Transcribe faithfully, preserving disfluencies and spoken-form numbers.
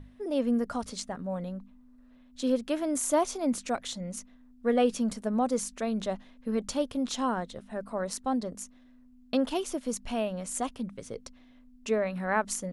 Leaving the cottage that morning, she had given certain instructions relating to the modest stranger who had taken charge of her correspondence, in case of his paying a second visit during her absence.